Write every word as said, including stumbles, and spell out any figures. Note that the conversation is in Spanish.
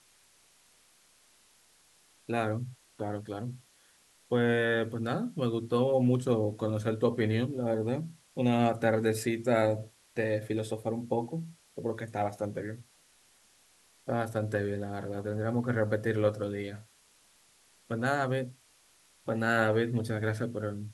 Claro, claro, claro. Pues, pues nada, me gustó mucho conocer tu opinión, la verdad. Una tardecita de filosofar un poco. Yo creo que está bastante bien. Está bastante bien, la verdad. Tendríamos que repetirlo otro día. Pues nada, David. Pues nada, David, muchas gracias por el